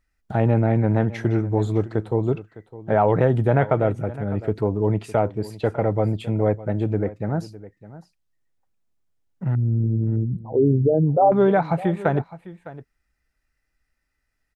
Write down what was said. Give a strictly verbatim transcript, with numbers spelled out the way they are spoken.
Aynen aynen, hem çürür bozulur kötü olur. Ya oraya gidene kadar zaten hani kötü olur. on iki saat ve sıcak arabanın içinde o et bence de beklemez. Hmm, o yüzden daha böyle hafif hani